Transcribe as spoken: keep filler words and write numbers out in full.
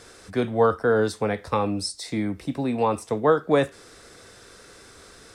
good workers when it comes to people he wants to work with.